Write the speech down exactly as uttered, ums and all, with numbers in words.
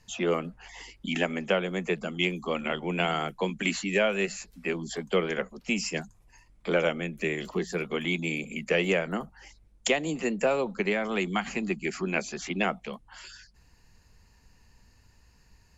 y lamentablemente también con algunas complicidades de un sector de la justicia, claramente el juez Ercolini y Tayano, que han intentado crear la imagen de que fue un asesinato.